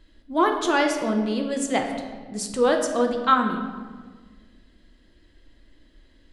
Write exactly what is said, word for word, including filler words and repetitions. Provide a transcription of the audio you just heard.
One choice only was left, the Stuarts or the army.